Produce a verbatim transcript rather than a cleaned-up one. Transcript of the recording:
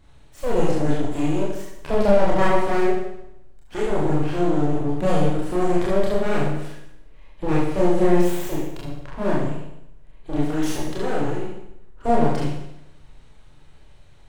It is little idiots, put on a bonfire. I don't know how long it will be before they go to life, and I feel very sick and poorly, and if I should die, who will take